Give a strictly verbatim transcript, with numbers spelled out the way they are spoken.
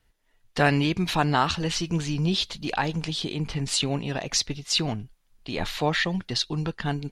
Daneben vernachlässigen sie nicht die eigentliche Intention ihrer Expedition: die Erforschung des unbekannten